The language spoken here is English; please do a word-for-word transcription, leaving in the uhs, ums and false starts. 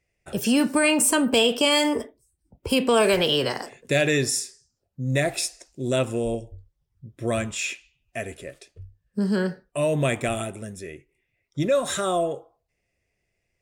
If you bring some bacon, people are going to eat it. That is next level brunch etiquette. Mm-hmm. Oh my God, Lindsay. You know how